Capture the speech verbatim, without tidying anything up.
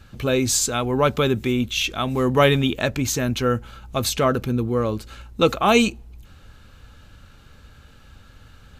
place. Uh, we're right by the beach, and we're right in the epicenter of startup in the world. Look, I